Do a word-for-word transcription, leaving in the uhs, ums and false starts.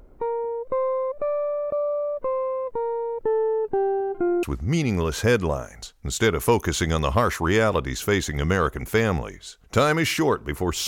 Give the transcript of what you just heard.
with meaningless headlines instead of focusing on the harsh realities facing American families. Time is short before